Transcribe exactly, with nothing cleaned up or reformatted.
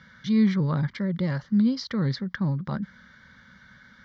As usual after a death, many stories were told about